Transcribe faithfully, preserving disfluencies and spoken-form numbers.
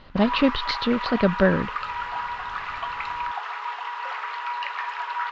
But I chirped chirps like a bird.